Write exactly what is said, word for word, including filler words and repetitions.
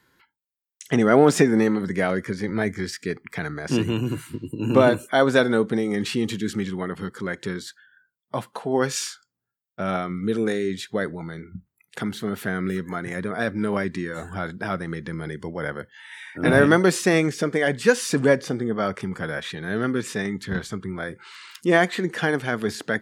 Anyway, I won't say the name of the gallery because it might just get kind of messy. But I was at an opening and she introduced me to one of her collectors. Of course, um, middle-aged white woman, comes from a family of money. I don't. I have no idea how how they made their money, but whatever. Right. And I remember saying something. I just read something about Kim Kardashian. I remember saying to her something like, "Yeah, I actually kind of have respect